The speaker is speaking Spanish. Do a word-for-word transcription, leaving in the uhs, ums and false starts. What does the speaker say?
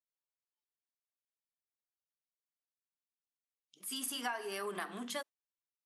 Sí, sí, Gaby, de una. Muchas